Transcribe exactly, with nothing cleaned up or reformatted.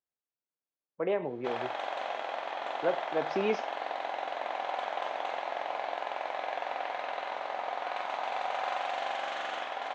बढ़िया मूवी है वो भी। मतलब वेब सीरीज